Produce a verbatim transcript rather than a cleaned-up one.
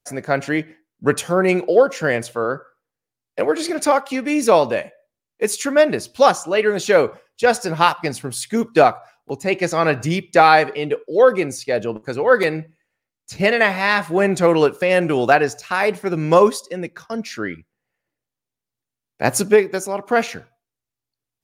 in the country, returning or transfer. And we're just going to talk Q Bs all day. It's tremendous. Plus, later in the show, Justin Hopkins from Scoop Duck will take us on a deep dive into Oregon's schedule, because Oregon, ten and a half win total at FanDuel. That is tied for the most in the country. That's a big, that's a lot of pressure.